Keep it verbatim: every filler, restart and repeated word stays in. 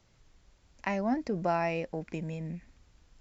I want to Buy Obimin